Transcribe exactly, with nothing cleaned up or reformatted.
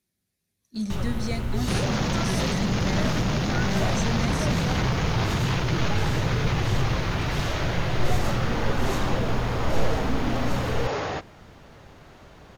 Il devient ensuite secrétaire à la jeunesse.